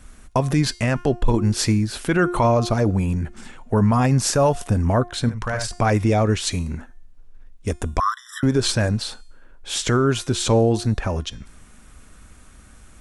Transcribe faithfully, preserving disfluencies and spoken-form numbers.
Of these ample potencies, fitter cause, I ween, were mine self than marks impressed by the outer scene. Yet the body through the sense stirs the soul's intelligence.